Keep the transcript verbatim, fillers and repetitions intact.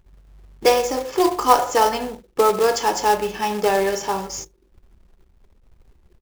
There is a food court selling Bubur Cha Cha behind Dario's house.